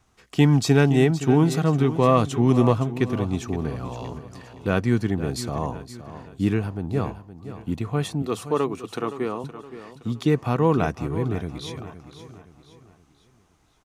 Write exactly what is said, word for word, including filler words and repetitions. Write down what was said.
김진아님, 좋은 사람들과 좋은 음악 함께 들으니 좋으네요. 라디오 들으면서 일을 하면요, 일이 훨씬 더 수월하고 좋더라고요. 이게 바로 라디오의 매력이죠.